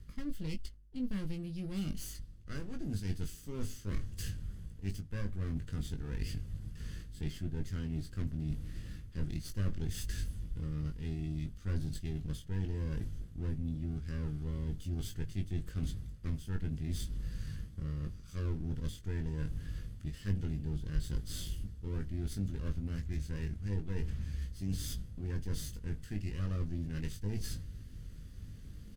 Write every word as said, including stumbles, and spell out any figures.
conflict involving the U S? I wouldn't say it's a forefront. It's a background consideration. Say, should a Chinese company have established uh, a presence here in Australia when you have uh, geostrategic cons- uncertainties? Uh, how would Australia be handling those assets? Or do you simply automatically say, hey, wait, since we are just a treaty ally of the United States,